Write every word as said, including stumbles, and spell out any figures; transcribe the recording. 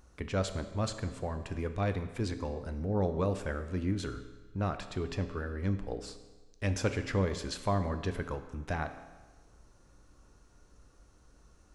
Adjustment must conform to the abiding physical and moral welfare of the user, not to a temporary impulse, and such a choice is far more difficult than that.